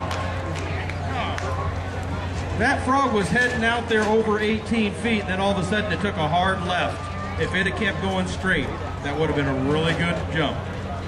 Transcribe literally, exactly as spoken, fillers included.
That frog was heading out there over eighteen feet, and then all of a sudden it took a hard left. If it had kept going straight, that would have been a really good jump.